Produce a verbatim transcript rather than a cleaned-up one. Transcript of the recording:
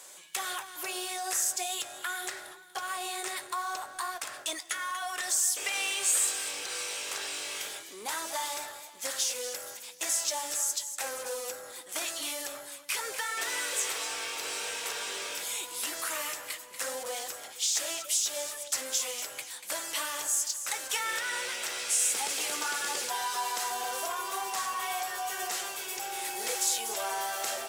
Got real estate, I'm buying it all up in outer space. Now that the truth is just a rule that you can bend, you crack the whip, shape shift and trick the past again. Send you my love on the wire, lit you up